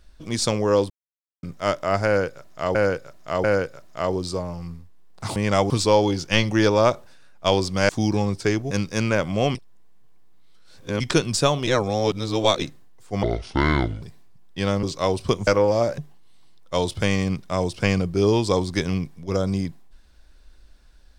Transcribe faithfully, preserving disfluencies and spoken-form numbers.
me somewhere else. I, I had, I had, I had, I was, um, I mean, I was always angry a lot. I was mad, food on the table, and in that moment, and you couldn't tell me I'm wrong. There's a lot for my family. You know, I was, I was putting fat a lot. I was paying, I was paying the bills. I was getting what I need.